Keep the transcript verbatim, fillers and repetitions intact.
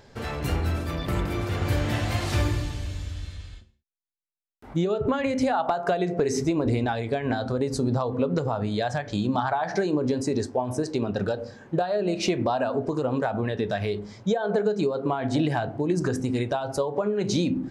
यवतमाळ येथे आपत्कालीन परिस्थितीमध्ये नागरिकांना त्वरित सुविधा उपलब्ध व्हावी यासाठी महाराष्ट्र इमर्जन्सी रिस्पॉन्स सिस्टीम अंतर्गत डायल एकशे बारा उपक्रम राबविण्यात येत आहे। या अंतर्गत यवतमाळ जिल्ह्यात पोलीस गस्तीकरिता चौपन्न जीप